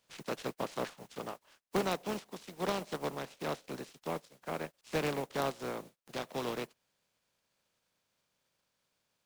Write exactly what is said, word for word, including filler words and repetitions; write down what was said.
și pe acel pasaj funcțional. Până atunci, cu siguranță vor mai fi astfel de situații în care se relochează de acolo